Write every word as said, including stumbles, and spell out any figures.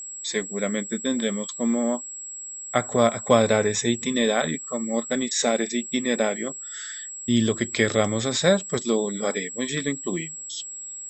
Seguramente tendremos cómo a, cua- a cuadrar ese itinerario y cómo organizar ese itinerario y lo que querramos hacer, pues lo, lo haremos y lo incluimos.